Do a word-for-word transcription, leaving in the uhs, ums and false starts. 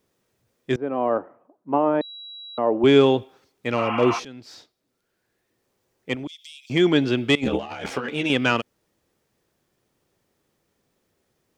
is in our mind, our will, in our emotions. And we being humans and being alive for any amount of